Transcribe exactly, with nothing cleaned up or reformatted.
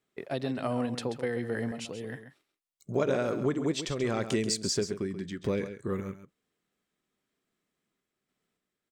I didn't own until very, very much later. What uh, which, which Tony Hawk games specifically did you play growing up?